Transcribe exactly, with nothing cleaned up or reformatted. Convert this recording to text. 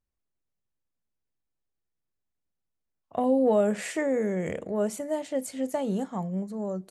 哦，我是我现在是其实在银行工作，